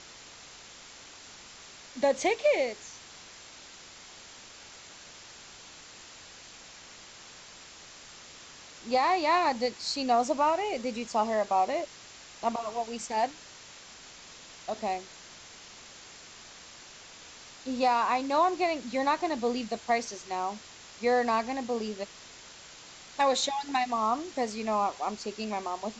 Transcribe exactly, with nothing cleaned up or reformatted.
The tickets. Yeah, yeah. Did she knows about it? Did you tell her about it? About what we said? Okay. Yeah, I know I'm getting, you're not gonna believe the prices now. You're not gonna believe it. I was showing my mom because you know I- I'm taking my mom with